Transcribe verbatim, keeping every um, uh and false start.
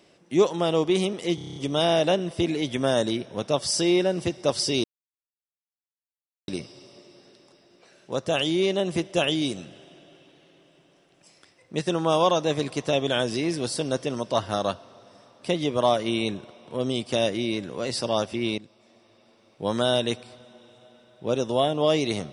يؤمن بهم إجمالا في الإجمال وتفصيلا في التفصيل وتعيينا في التعيين، مثل ما ورد في الكتاب العزيز والسنة المطهرة كجبرائيل وميكائيل وإسرافيل ومالك ورضوان وغيرهم.